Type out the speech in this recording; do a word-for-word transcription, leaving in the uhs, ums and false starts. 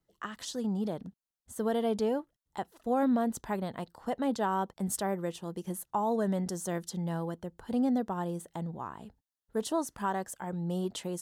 actually needed. So what did I do? At four months pregnant, I quit my job and started Ritual because all women deserve to know what they're putting in their bodies and why. Ritual's products are made trace